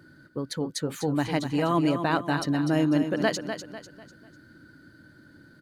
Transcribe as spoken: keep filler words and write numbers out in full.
We'll talk to a former head of the army about that in a moment, but let's... let's, let's, let's